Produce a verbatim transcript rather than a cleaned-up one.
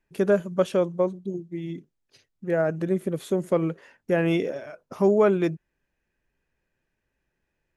كده بشر برضه بي... بيعدلين في نفسهم فال... يعني هو اللي